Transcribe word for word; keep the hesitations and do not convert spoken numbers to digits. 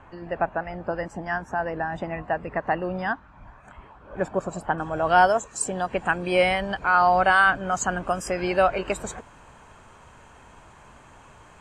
el Departamento de Enseñanza de la Generalitat de Cataluña. Los cursos están homologados, sino que también ahora nos han concedido el que estos